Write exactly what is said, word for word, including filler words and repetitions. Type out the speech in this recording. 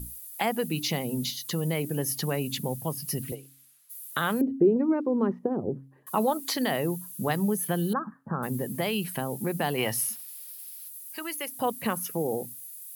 ever be changed to enable us to age more positively? And being a rebel myself, I want to know, when was the last time that they felt rebellious? Who is this podcast for?